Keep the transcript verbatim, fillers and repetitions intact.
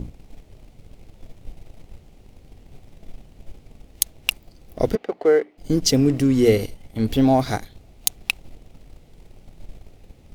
Opepekwer nchemudu ye mpem oha.